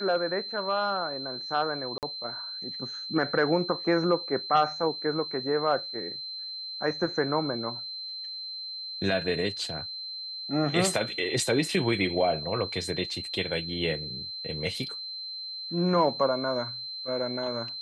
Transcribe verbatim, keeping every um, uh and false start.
la derecha va en alzada en Europa. Y pues me pregunto qué es lo que pasa o qué es lo que lleva a que a este fenómeno. La derecha. Uh-huh. Está, está distribuido igual, ¿no? Lo que es derecha e izquierda allí en, en México. No, para nada, para nada.